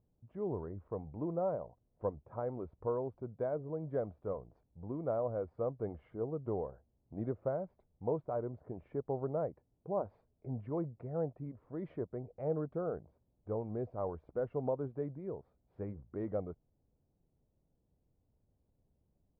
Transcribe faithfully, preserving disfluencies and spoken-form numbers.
Jewelry from Blue Nile. From timeless pearls to dazzling gemstones, Blue Nile has something she'll adore. Need it fast? Most items can ship overnight. Plus, enjoy guaranteed free shipping and returns. Don't miss our special Mother's Day deals. Save big on the